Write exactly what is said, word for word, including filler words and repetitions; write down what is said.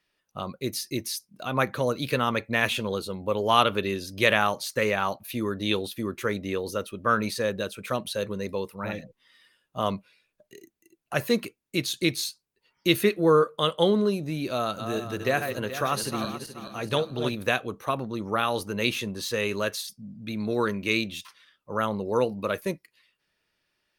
Um, it's it's I might call it economic nationalism, but a lot of it is get out, stay out, fewer deals, fewer trade deals. That's what Bernie said. That's what Trump said when they both ran. Right. Um, I think it's it's if it were only the uh, the, uh, the death the, and the atrocity, atrocity, I don't believe that would probably rouse the nation to say let's be more engaged around the world. But I think